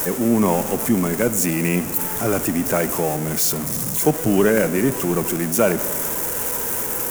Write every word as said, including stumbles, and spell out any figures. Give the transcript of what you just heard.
uno o più magazzini all'attività e-commerce, oppure addirittura utilizzare